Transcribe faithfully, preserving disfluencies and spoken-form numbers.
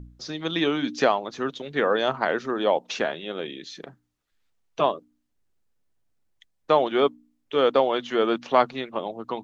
是因为利率降了，其实总体而言还是要便宜了一些。但但我觉得对，但我也觉得 plugin 可能会更